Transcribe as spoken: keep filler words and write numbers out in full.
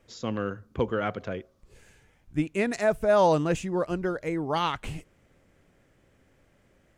summer poker appetite. The N F L, unless you were under a rock,